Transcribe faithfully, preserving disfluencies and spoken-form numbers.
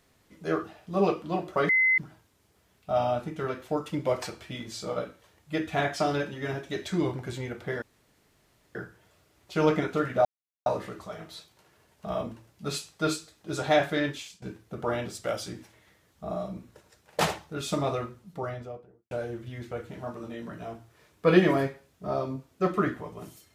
they're little little price. Uh, I think they're like fourteen bucks a piece. So I get tax on it, and you're gonna have to get two of them because you need a pair. So you're looking at thirty dollars for clamps. Um, this this is a half inch. The, the brand is Bessey. Um, there's some other brands out there which I've used, but I can't remember the name right now. But anyway, um, they're pretty equivalent.